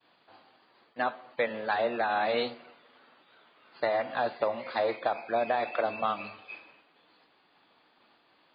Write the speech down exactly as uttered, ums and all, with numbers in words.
นับเป็นหลายๆแสนอสงไขยกับแล้วได้กระมัง